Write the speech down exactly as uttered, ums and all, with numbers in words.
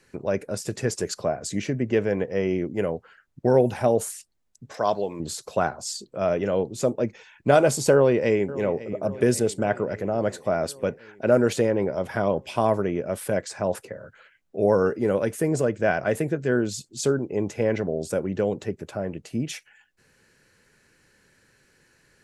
like a statistics class. You should be given a, you know, world health problems class, uh, you know, some like not necessarily a, you know, a business macroeconomics class, but an understanding of how poverty affects healthcare, or, you know, like things like that. I think that there's certain intangibles that we don't take the time to teach.